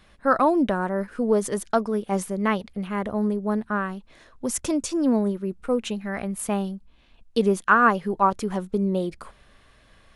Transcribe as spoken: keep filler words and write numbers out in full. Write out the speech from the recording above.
Her own daughter, who was as ugly as the night and had only one eye, was continually reproaching her and saying, "It is I who ought to have been made queen."